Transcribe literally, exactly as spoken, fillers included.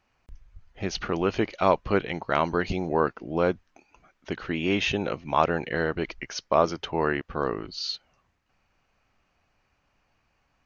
His prolific output and groundbreaking work led the creation of modern Arabic expository prose.